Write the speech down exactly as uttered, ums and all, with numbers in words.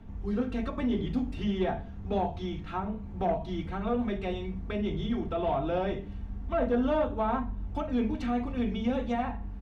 อุ้ยแล้วแกก็เป็นอย่างนี้ทุกทีอ่ะบอกกี่ครั้งบอกกี่ครั้งแล้วทำไมแกยังเป็นอย่างนี้อยู่ตลอดเลยเมื่อไหร่จะเลิกวะคนอื่นผู้ชายคนอื่นมีเยอะแยะ